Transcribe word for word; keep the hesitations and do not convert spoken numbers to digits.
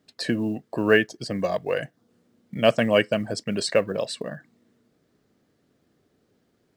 to Great Zimbabwe. Nothing like them has been discovered elsewhere.